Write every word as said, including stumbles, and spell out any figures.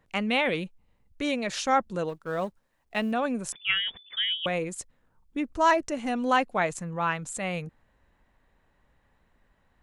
And Mary, being a sharp little girl, and knowing the ways, replied to him likewise in rhyme, saying,